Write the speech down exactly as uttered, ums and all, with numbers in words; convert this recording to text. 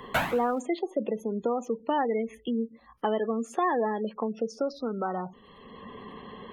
La doncella se presentó a sus padres y, avergonzada, les confesó su embarazo.